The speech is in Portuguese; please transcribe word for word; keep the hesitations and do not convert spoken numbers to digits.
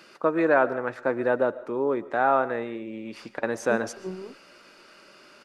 ficar virado, né? Mas ficar virado à toa e tal, né? E ficar nessa, nessa,